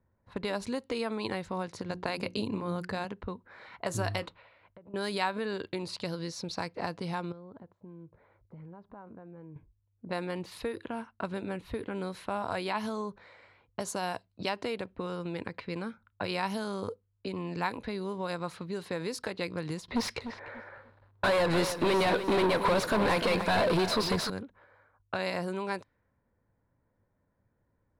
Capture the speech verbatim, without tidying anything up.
For det er også lidt det, jeg mener i forhold til, at der ikke er én måde at gøre det på. Altså, mm. at, at noget, jeg vil ønske, jeg havde vidst, som sagt, er det her med, at sådan, det handler også bare om, hvad man, hvad man føler, og hvem man føler noget for. Og jeg havde, altså, jeg dater både mænd og kvinder, og jeg havde en lang periode, hvor jeg var forvirret, for jeg vidste godt, at jeg ikke var lesbisk. Og jeg vidste, men jeg, men jeg kunne også godt mærke, at jeg ikke var heteroseksuel. Og jeg havde nogle gange